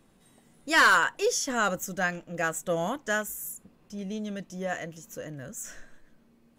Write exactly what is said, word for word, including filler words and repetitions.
Ja, ich habe zu danken, Gaston, dass die Linie mit dir endlich zu Ende ist.